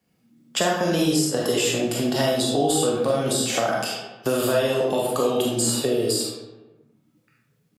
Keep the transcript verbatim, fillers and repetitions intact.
Japanese edition contains also bonus track The Veil of Golden Spheres.